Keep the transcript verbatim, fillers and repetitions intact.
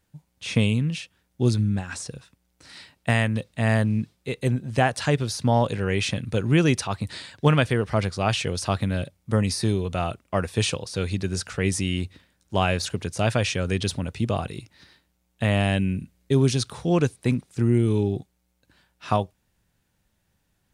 change was massive. And and and that type of small iteration, but really talking, one of my favorite projects last year was talking to Bernie Su about Artificial. So he did this crazy live scripted sci-fi show. They just won a Peabody. And it was just cool to think through how